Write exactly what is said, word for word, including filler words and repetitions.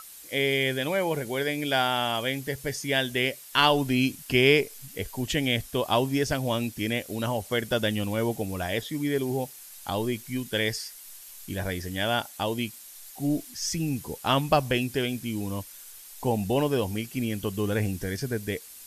Eh, de nuevo, recuerden la venta especial de Audi, que escuchen esto, Audi de San Juan tiene unas ofertas de año nuevo como la S U V de lujo Audi Q tres y la rediseñada Audi Q cinco, ambas veinte veintiuno con bonos de dos mil quinientos dólares e intereses desde